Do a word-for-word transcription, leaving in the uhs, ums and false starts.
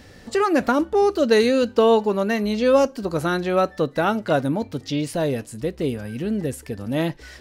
もちろんね、単ポートで言うと、このね、にじゅうワットとかさんじゅうワットってアンカーでもっと小さいやつ出てはいるんですけどね。